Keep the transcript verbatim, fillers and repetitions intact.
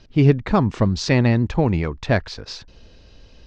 He had come from San Antonio, Texas.